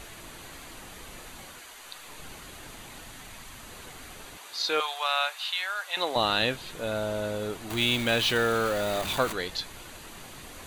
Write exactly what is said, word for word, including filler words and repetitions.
So uh, here in Alive, uh, we measure uh, heart rate.